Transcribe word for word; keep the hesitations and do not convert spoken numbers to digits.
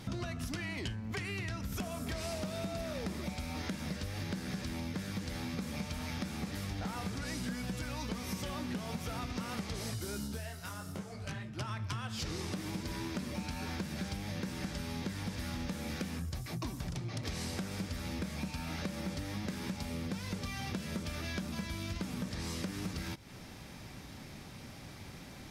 Makes me feel so good. I'll drink it till the sun comes up. I know that then I don't act like I should.